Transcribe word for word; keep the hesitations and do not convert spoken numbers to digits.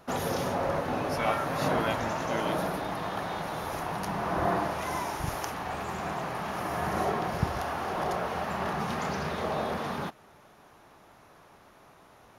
За человеком повезет.